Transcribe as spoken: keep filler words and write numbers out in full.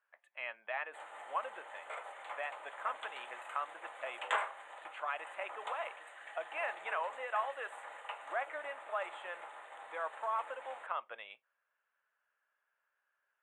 And that is one of the things that the company has come to the table to try to take away. Again, you know, amid all this record inflation, they're a profitable company.